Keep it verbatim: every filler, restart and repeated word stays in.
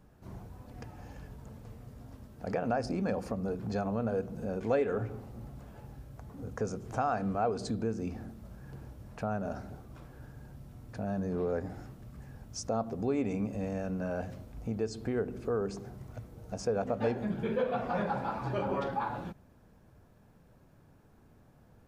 I got a nice email from the gentleman uh, uh, later, because at the time I was too busy trying to trying to uh, stop the bleeding, and uh, he disappeared at first. I said, I thought maybe.